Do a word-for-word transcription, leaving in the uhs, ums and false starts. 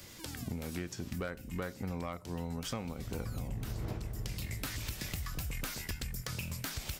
you know, get to back back in the locker room or something like that. Um,